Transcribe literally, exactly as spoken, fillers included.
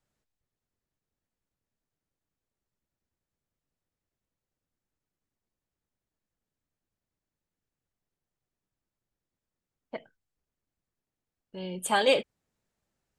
对，强烈